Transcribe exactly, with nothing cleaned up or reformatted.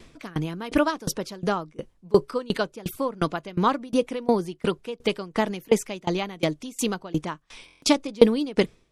Cane, ha mai provato Special Dog? Bocconi cotti al forno, patè morbidi e cremosi, crocchette con carne fresca italiana di altissima qualità, ricette genuine per